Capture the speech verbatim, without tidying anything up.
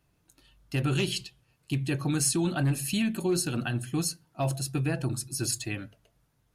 Der Bericht gibt der Kommission einen viel größeren Einfluss auf das Bewertungssystem.